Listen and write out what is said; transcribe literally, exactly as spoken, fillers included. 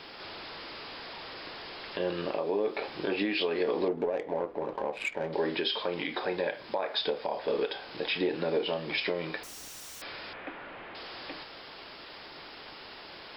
And I look, there's usually a little black mark going across the string where you just clean you clean that black stuff off of it that you didn't know that was on your string.